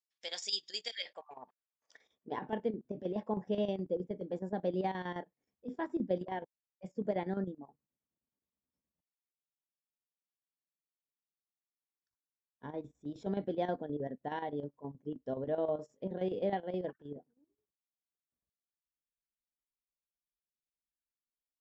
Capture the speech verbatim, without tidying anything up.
Pero sí, Twitter es como, aparte te peleas con gente, ¿viste? Te empezás a pelear. Es fácil pelear, es súper anónimo. Ay, sí, yo me he peleado con libertarios, con Crypto Bros. Es re- era re divertido.